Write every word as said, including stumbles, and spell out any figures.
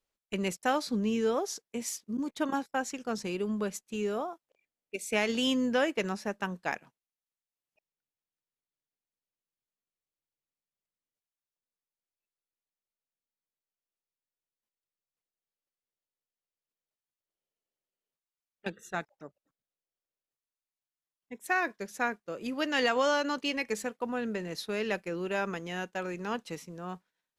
En Estados Unidos es mucho más fácil conseguir un vestido que sea lindo y que no sea tan caro. Exacto. Exacto, exacto. Y bueno, la boda no tiene que ser como en Venezuela, que dura mañana, tarde y noche, sino